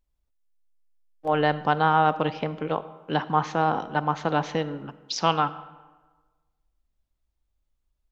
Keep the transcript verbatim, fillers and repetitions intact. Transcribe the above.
como la empanada, por ejemplo, las masa, la masa la hacen las personas.